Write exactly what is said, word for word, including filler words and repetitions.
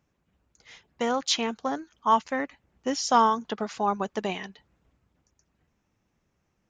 Bill Champlin offered this song to perform with the band.